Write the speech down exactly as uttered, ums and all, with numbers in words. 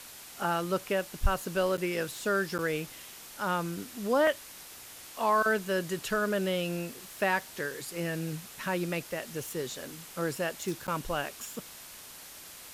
uh, look at the possibility of surgery. Um, what are the determining factors in how you make that decision, or is that too complex?